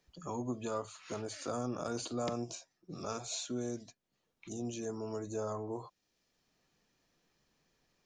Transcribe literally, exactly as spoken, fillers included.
Ibihugu bya Afghanistan, Iceland na Suède byinjiye mu muryango.